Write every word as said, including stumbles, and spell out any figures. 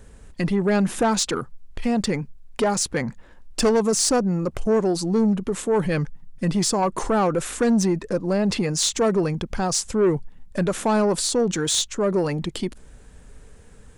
And he ran faster, panting, gasping, till of a sudden the portals loomed before him, and he saw a crowd of frenzied Atlanteans struggling to pass through, and a file of soldiers struggling to keep